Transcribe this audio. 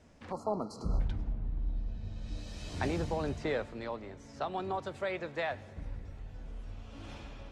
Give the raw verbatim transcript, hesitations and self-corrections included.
performance director. I need a volunteer from the audience. Someone not afraid of death.